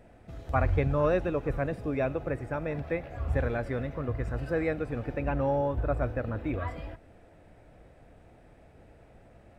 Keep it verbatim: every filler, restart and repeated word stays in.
para que no desde lo que están estudiando precisamente se relacionen con lo que está sucediendo, sino que tengan otras alternativas.